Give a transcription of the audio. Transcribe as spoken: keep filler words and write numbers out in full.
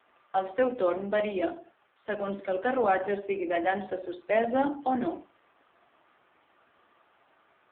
El seu torn varia segons que el carruatge sigui de llança suspesa o no.